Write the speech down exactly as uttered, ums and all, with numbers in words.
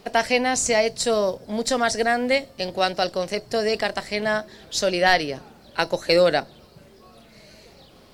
Cartagena se ha hecho mucho más grande en cuanto al concepto de Cartagena solidaria, acogedora.